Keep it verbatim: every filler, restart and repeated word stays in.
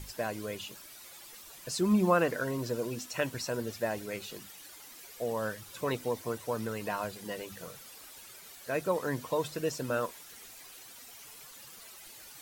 its valuation. Assume you wanted earnings of at least ten percent of this valuation, or twenty-four point four million dollars of net income. Geico earned close to this amount